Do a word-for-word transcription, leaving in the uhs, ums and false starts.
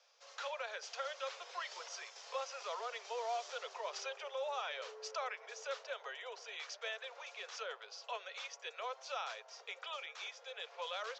Coda has turned up the frequency. Buses are running more often across Central Ohio. Starting this September, you'll see expanded weekend service on the east and north sides, including Easton and Polaris